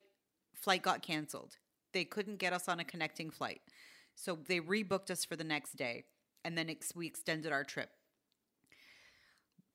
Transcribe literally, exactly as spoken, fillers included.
flight got canceled. They couldn't get us on a connecting flight. So they rebooked us for the next day. And then we extended our trip.